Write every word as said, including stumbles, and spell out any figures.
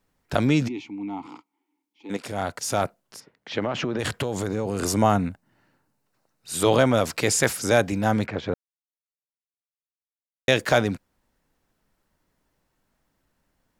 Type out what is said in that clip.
תמיד יש מונח שנקרא קצת, כשמשהו הולך טוב ולאורך זמן, זורם עליו כסף, זה הדינמיקה של יותר קל עם